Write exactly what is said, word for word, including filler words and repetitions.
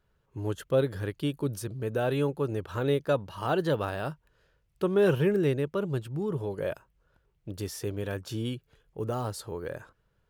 मुझ पर घर की कुछ ज़िम्मेदारियों को निभाने का भार जब आया तो मैं ऋण लेने पर मजबूर हो गया, जिससे मेरा जी उदास हो गया।